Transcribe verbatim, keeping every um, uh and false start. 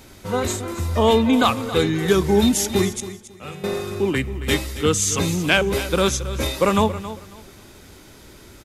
El ninot de llegums cuits, polítiques són neutres, però no